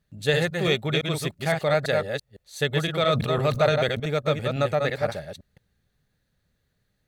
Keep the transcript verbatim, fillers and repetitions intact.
ଯେହେତୁ ଏଗୁଡ଼ିକୁ ଶିକ୍ଷା କରାଯାଏ, ସେଗୁଡ଼ିକର ଦୃଢ଼ତାରେ ବ୍ୟକ୍ତିଗତ ଭିନ୍ନତା ଦେଖାଯାଏ ।